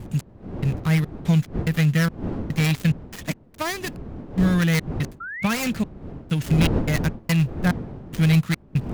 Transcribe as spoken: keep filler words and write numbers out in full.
in Irish country living their investigation found that rural areas buying social media and then that to an increase